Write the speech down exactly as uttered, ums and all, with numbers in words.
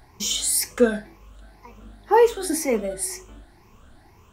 Just go. How are you supposed to say this?